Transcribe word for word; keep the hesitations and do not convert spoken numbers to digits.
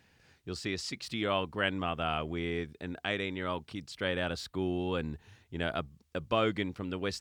you'll see a sixty-year-old grandmother with an eighteen-year-old kid straight out of school and, you know, a, a bogan from the West